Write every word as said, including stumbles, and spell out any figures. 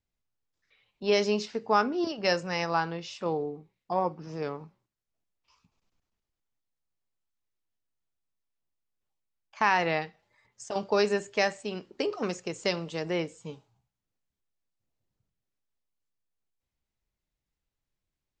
E a gente ficou amigas, né, lá no show, óbvio. Cara, são coisas que assim, tem como esquecer um dia desse?